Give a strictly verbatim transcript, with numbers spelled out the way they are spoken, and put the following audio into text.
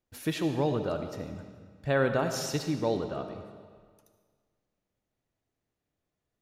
Official roller derby team, Paradise City Roller Derby.